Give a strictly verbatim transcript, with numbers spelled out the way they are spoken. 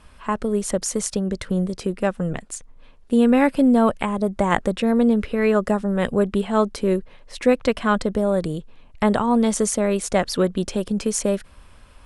happily subsisting between the two governments. The American note added that the German imperial government would be held to strict accountability, and all necessary steps would be taken to safeguard